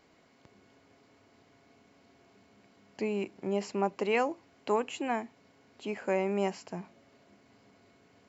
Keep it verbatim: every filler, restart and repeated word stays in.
ты не смотрел точно тихое место